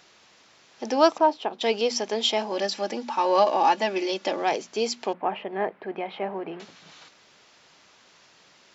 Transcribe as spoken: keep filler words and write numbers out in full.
A dual-class structure gives certain shareholders voting power or other related rights disproportionate to their shareholding.